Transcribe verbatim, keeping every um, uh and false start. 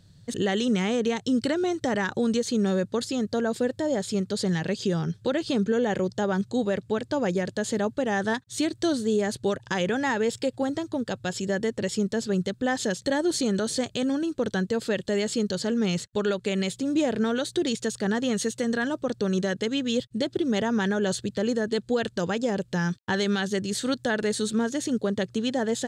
La línea aérea incrementará un diecinueve por ciento la oferta de asientos en la región. Por ejemplo, la ruta Vancouver-Puerto Vallarta será operada ciertos días por aeronaves que cuentan con capacidad de trescientas veinte plazas, traduciéndose en una importante oferta de asientos al mes, por lo que en este invierno los turistas canadienses tendrán la oportunidad de vivir de primera mano la hospitalidad de Puerto Vallarta, además de disfrutar de sus más de cincuenta actividades